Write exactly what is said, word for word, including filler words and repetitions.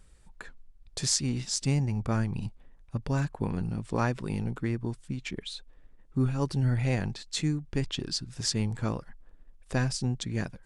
to see standing by me a black woman of lively and agreeable features, who held in her hand two bitches of the same color, fastened together.